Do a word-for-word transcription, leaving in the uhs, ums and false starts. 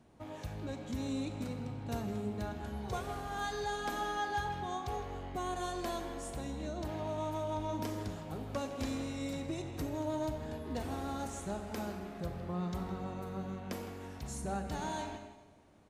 Naghihintay na maalala mo para lang sa'yo. Ang pag-ibig ko nasaan ka man, sana'y